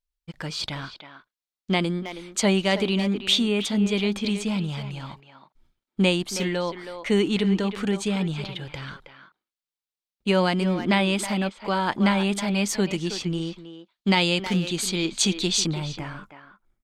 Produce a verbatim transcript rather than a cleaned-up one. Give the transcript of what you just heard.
것이라. 나는 저희가 드리는 피의 전제를 드리지 아니하며 내 입술로 그 이름도 부르지 아니하리로다. 여호와는 나의 산업과 나의 잔의 소득이시니 나의 분깃을 지키시나이다.